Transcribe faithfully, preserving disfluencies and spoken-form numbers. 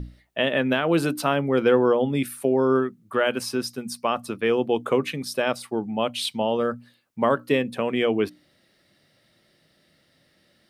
And, and that was a time where there were only four grad assistant spots available. Coaching staffs were much smaller. Mark D'Antonio was